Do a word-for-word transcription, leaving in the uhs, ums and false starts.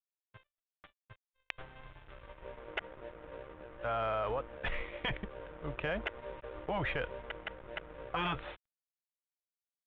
Uh, what? Okay. Whoa, shit. Oh, that's...